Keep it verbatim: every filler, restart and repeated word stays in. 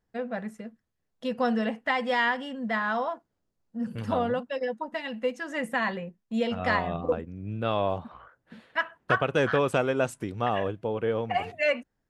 Me pareció que cuando él está ya guindado, todo Ajá. lo que había puesto en el techo se sale y él cae. Ay, no. Aparte de todo, sale lastimado el pobre hombre.